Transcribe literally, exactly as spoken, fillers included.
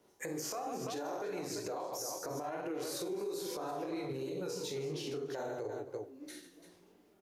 In some Japanese dubs, Commander Sulu's family name is changed to Kato.